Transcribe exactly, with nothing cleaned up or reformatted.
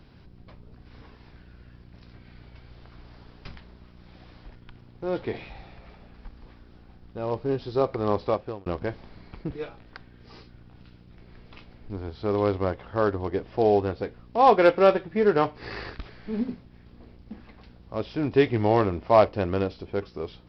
Okay. Now we'll finish this up and then I'll stop filming, okay? Yeah. This, otherwise my card will get full and it's like, oh, gotta put it on the computer now. It shouldn't take you more than five, ten minutes to fix this.